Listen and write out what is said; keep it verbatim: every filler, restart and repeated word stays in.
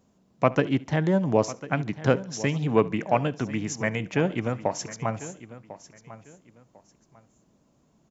But the Italian was undeterred, saying he would be honored to be his manager even for six months.